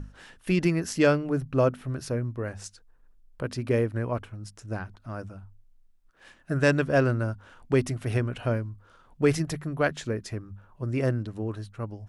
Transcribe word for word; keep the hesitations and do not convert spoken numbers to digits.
feeding its young with blood from its own breast, but he gave no utterance to that either. And then of Eleanor, waiting for him at home, waiting to congratulate him on the end of all his trouble.